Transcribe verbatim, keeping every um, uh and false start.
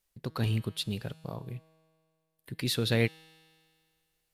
तो कहीं कुछ नहीं कर पाओगे, क्योंकि सोसाइटी